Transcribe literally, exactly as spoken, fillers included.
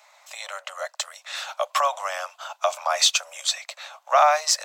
Theater Directory, a program of Maestro Music. Rise